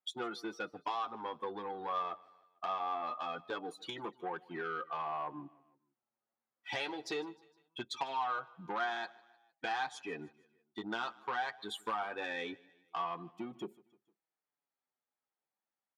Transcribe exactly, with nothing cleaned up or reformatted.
Just notice this at the bottom of the little uh, uh, uh, Devils team report here. Um, Hamilton, Tatar, Bratt, Bastian did not practice Friday um, due to